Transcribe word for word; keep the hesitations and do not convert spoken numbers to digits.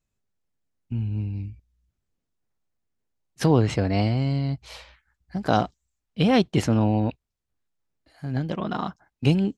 うん。そうですよね。なんか、エーアイ ってその、なんだろうな。言、